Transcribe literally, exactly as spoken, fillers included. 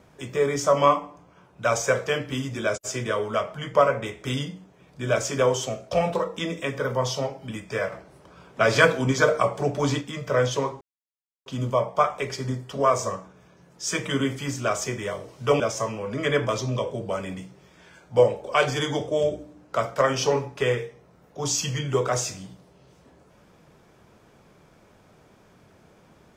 était récemment dans certains pays de la C E D E A O. La plupart des pays de la C E D E A O sont contre une intervention militaire. La junte au Niger a proposé une transition qui ne va pas excéder trois ans, ce que refuse la C E D E A O. Donc, l'Assemblée, nous avons besoin de bon, Algérie a une transition qui est civile de Kassiri.